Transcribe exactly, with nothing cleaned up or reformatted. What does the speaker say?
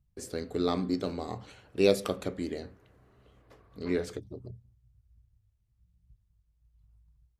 sto in quell'ambito, ma riesco a capire. Riesco a capire.